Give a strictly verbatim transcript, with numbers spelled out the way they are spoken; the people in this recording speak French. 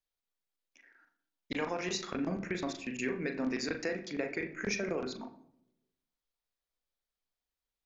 Il enregistre non plus en studio mais dans des hôtels qui l'accueillent plus chaleureusement.